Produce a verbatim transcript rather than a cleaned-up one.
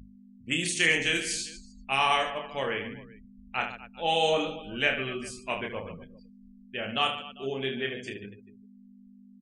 These changes are occurring at all levels of the government. They are not only limited